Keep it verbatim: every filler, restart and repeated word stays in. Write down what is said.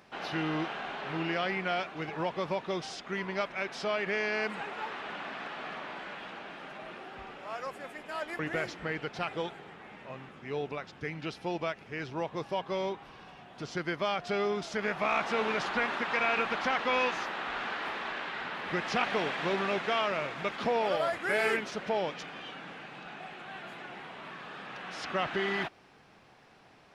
To Muliaina with Rokovoko screaming up outside him. Very best made the tackle on the All Blacks' dangerous fullback. Here's Rokovoko to Sivivatu. Sivivatu with the strength to get out of the tackles. Good tackle, Ronan O'Gara. McCall there in support. Scrappy.